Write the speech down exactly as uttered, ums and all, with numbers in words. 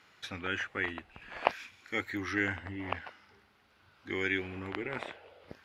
дальше поедет. Как и уже и говорил много раз,